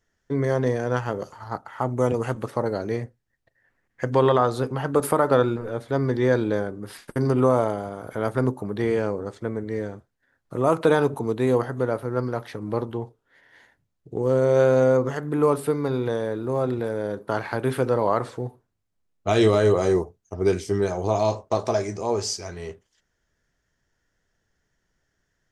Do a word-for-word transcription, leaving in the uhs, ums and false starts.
فيلم يعني انا حاب- ح- حابه يعني بحب اتفرج عليه. بحب والله العظيم بحب اتفرج على الافلام اللي هي ال- الفيلم اللي هو الافلام الكوميديه والافلام اللي هي الاكتر يعني الكوميديه، وبحب الافلام الاكشن برضو. وبحب اللي هو الفيلم ال- اللي هو ال- بتاع الحريفه ده لو عارفه. ايوه ايوه ايوه، ده الفيلم هو طلع طلع طلع جديد اه بس يعني